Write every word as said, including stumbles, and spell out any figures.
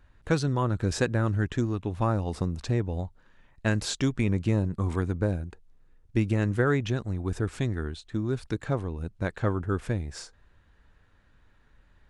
Cousin Monica set down her two little vials on the table, and stooping again over the bed, began very gently with her fingers to lift the coverlet that covered her face.